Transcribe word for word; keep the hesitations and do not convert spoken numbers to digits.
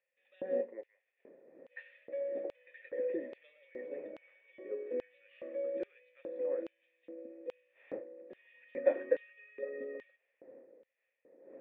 Okay. Let's do it. It's about to start.